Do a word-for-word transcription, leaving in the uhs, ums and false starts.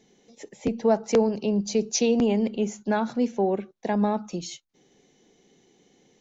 Die Situation in Tschetschenien ist nach wie vor dramatisch.